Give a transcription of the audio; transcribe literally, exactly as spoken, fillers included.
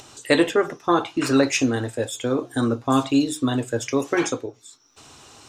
Editor of the party's election manifesto and the party's manifesto of principles.